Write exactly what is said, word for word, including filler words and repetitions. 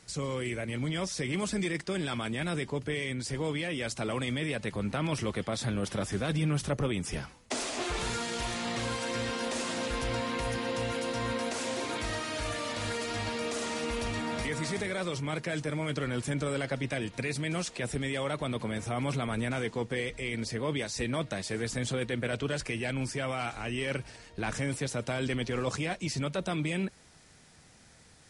Soy Daniel Muñoz, seguimos en directo en la mañana de COPE en Segovia y hasta la una y media te contamos lo que pasa en nuestra ciudad y en nuestra provincia. diecisiete grados marca el termómetro en el centro de la capital, tres menos que hace media hora cuando comenzábamos la mañana de COPE en Segovia. Se nota ese descenso de temperaturas que ya anunciaba ayer la Agencia Estatal de Meteorología y se nota también